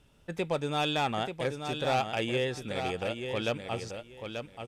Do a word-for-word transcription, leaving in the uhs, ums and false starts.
രണ്ടായിരത്തി പതിനാലിലാണ് ചിത്ര I A S നേടിയത്. കൊല്ലം കൊല്ലം